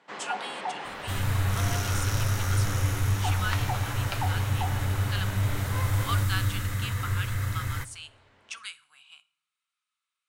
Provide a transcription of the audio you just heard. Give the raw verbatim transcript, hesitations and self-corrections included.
شرقی جنوبی شمالی مغربی بنگال کے کلمبو اور دارجلنگ کے پہاڑی مقامات سے جڑے ہوئے ہیں۔